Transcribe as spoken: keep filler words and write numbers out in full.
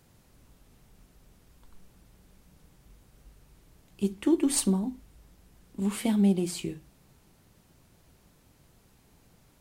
Et tout doucement, vous fermez les yeux.